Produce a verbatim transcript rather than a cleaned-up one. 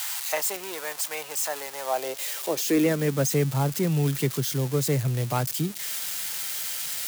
ऐसे ही इवेंट्स में हिस्सा लेने वाले ऑस्ट्रेलिया में बसे भारतीय मूल के कुछ लोगों से हमने बात की।